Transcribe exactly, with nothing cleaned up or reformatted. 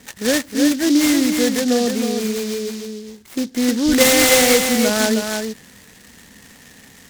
Je suis venu te demander si tu voulais tu maries.